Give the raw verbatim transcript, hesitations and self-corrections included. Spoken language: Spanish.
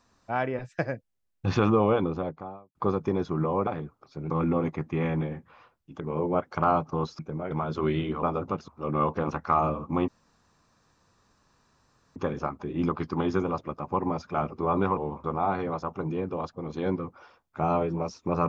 Varias. Eso es lo bueno, o sea, cada cosa tiene su lore, pues, todo el lore que tiene, y tengo God of War Kratos, el tema de su hijo, Randall Person, lo nuevo que han sacado, muy interesante. Y lo que tú me dices de las plataformas, claro, tú vas mejor personaje, vas aprendiendo, vas conociendo, cada vez más, más